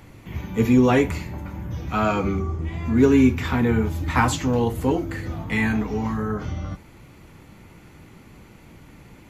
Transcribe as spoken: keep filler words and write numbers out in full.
If you like um, really kind of pastoral folk and or